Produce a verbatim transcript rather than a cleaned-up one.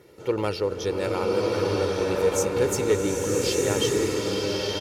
Major general împreună cu universitățile din Cluj și Iași